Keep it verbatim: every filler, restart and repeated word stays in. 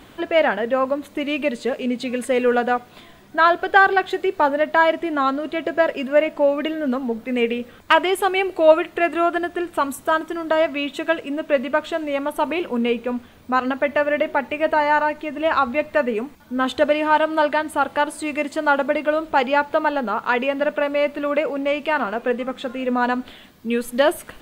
നാല് പേരാണ് രോഗം സ്ഥിരീകരിച്ച് ഇനി ചികിത്സയിലുള്ളത്. നാൽപ്പത്തി ആറ് ലക്ഷത്തി പതിനെട്ടായിരത്തി നാനൂറ്റിയെട്ട് പേർ ഇതുവരെ കോവിഡിൽ നിന്നും മുക്തി നേടി. അതേസമയം കോവിഡ് പ്രതിരോധത്തിൽ സംസ്ഥാനത്തിനുണ്ടായ വീഴ്ചകൾ ഇന്ന് പ്രതിപക്ഷം നിയമസഭയിൽ ഉന്നയിക്കും. മരണപ്പെട്ടവരുടെ പട്ടിക തയ്യാറാക്കിയതിലെ അവ്യക്തതയും നഷ്ടപരിഹാരം നൽകാൻ സർക്കാർ സ്വീകരിച്ച നടപടികളും പര്യാപ്തമല്ലെന്ന് അടിയന്തര പ്രമേയത്തിലൂടെ ഉന്നയിക്കാനാണ് പ്രതിപക്ഷ തീരുമാനം. News desk.